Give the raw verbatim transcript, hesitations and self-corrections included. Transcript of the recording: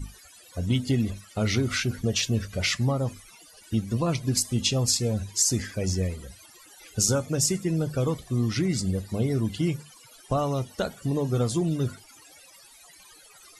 обитель оживших ночных кошмаров, и дважды встречался с их хозяином. За относительно короткую жизнь от моей руки пало так много разумных